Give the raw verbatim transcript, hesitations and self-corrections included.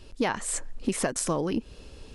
"Yes," he said slowly.